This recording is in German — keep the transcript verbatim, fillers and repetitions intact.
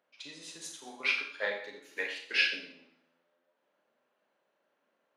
dieses historisch geprägte Geflecht beschrieben.